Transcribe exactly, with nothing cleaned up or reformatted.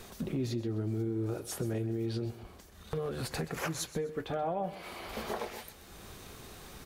Easy to remove, that's the main reason. And I'll just take a piece of paper towel.